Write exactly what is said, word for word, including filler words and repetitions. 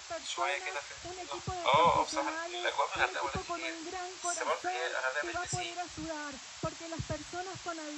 personas, un equipo de profesionales, un equipo con un gran corazón que va a poder ayudar, porque las personas con habilidades